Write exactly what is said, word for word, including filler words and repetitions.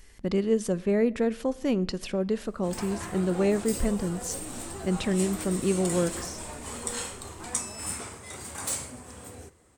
But it is a very dreadful thing to throw difficulties in the way of repentance and turning from evil works.